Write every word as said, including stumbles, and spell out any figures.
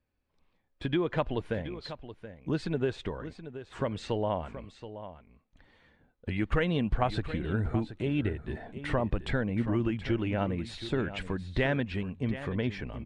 to do a couple of things. To do a couple of things. Listen to this story. Listen to this story. From Salon. From Salon. A Ukrainian prosecutor who aided Trump attorney Rudy Giuliani's search for damaging information on